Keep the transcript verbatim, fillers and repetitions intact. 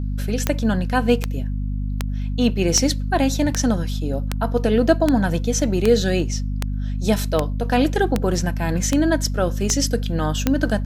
προφίλ στα κοινωνικά δίκτυα. Οι υπηρεσίες που παρέχει ένα ξενοδοχείο αποτελούνται από μοναδικές εμπειρίες ζωής. Γι' αυτό, το καλύτερο που μπορείς να κάνεις είναι να τις προωθήσεις στο κοινό σου με τον